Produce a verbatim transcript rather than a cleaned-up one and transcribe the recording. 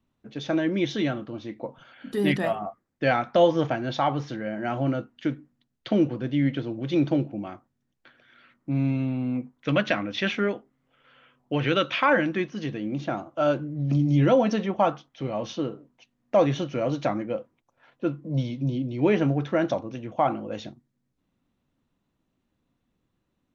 就相当于密室一样的东西过，对对对，那个对啊，刀子反正杀不死人，然后呢就痛苦的地狱就是无尽痛苦嘛。嗯，怎么讲呢？其实我觉得他人对自己的影响，呃，你你认为这句话主要是到底是主要是讲那个，就你你你为什么会突然找到这句话呢？我在想。